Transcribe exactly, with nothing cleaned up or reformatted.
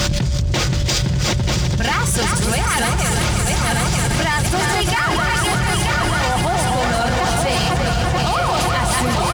Brazos cruzados, brazos pegados, ojos color café, ojos azules.